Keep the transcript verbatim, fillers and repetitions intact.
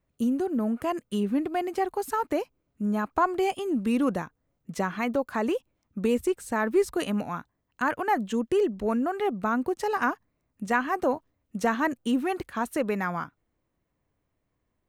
ᱤᱧ ᱫᱚ ᱱᱚᱝᱠᱟᱱ ᱤᱵᱷᱮᱱᱴ ᱢᱮᱹᱱᱮᱡᱟᱨ ᱠᱚ ᱥᱟᱶᱛᱮ ᱧᱟᱯᱟᱢ ᱨᱮᱭᱟᱜ ᱤᱧ ᱵᱤᱨᱩᱫᱷᱟ ᱡᱟᱦᱟᱸᱭ ᱫᱚ ᱠᱷᱟᱹᱞᱤ ᱵᱮᱥᱤᱠ ᱥᱟᱨᱵᱷᱤᱥ ᱠᱚ ᱮᱢᱚᱜᱼᱟ ᱟᱨ ᱚᱱᱟ ᱡᱩᱴᱤᱞ ᱵᱚᱨᱱᱚᱱ ᱨᱮ ᱵᱟᱝᱠᱚ ᱪᱟᱞᱟᱜᱼᱟ ᱡᱟᱦᱟᱸ ᱫᱚ ᱡᱟᱦᱟᱱ ᱤᱵᱷᱮᱱᱴ ᱠᱷᱟᱥᱮ ᱵᱮᱱᱟᱣᱟ ᱾